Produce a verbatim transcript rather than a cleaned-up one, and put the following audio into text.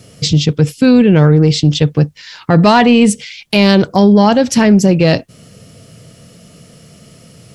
relationship with food and our relationship with our bodies. And a lot of times I get